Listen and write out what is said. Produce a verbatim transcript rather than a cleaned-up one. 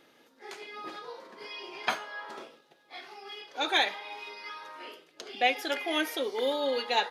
Okay. Back to the corn soup. Ooh, we got